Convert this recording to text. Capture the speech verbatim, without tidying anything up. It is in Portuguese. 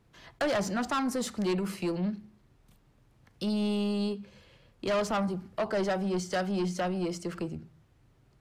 Aliás, nós estávamos a escolher o filme e, e elas estavam tipo, ok, já vi este, já vi este, já vi este. Eu fiquei tipo,